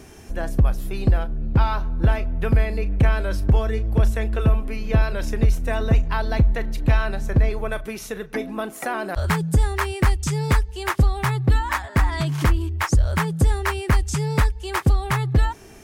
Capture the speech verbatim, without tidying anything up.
Das más fina. I like Dominicanas, Boricuas and Colombianas. In East L A, I like the Chicanas, and they want a piece of the big manzana. So they tell me that you're looking for a girl like me. So they tell me that you're looking for a girl.